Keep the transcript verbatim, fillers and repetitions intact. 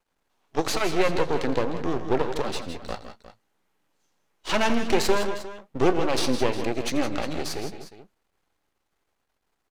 목사 이해한다고 된다면 뭐, 뭐라고 또 하십니까? 하나님께서 뭘 원하시는지 알는 게 중요한 거 아니겠어요?